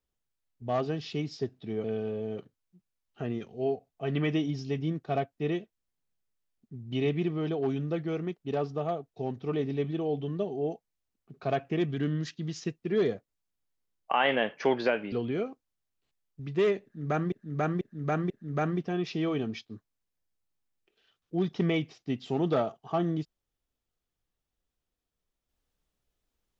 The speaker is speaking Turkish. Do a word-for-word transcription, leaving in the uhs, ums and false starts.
Bazen şey hissettiriyor. Ee, hani o animede izlediğin karakteri birebir böyle oyunda görmek biraz daha kontrol edilebilir olduğunda o karaktere bürünmüş gibi hissettiriyor ya. Aynen, çok güzel bir. Oluyor. Bir de ben bir, ben bir, ben bir, ben bir tane şeyi oynamıştım. Ultimate'di sonu da hangisi